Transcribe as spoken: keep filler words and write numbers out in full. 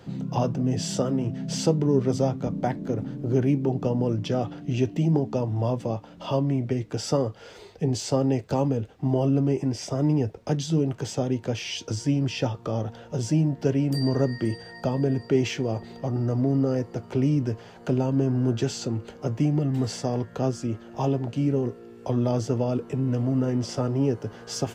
आदमे सानी सब्र रज़ा का पैकर, गरीबों का मौलजा, यतीमों का मावा, हामी बेकसां, इंसान कामिल, मौलम इंसानियत, अज्ज़ो इनकसारी का अज़ीम शाहकार, अज़ीम तरीन मुरब्बी, कामिल पेशवा और नमूना तकलीद, कलाम मुजस्सम, अदीमुल मसाल काजी, आलमगीर और लाजवाल इन नमूना इंसानियत,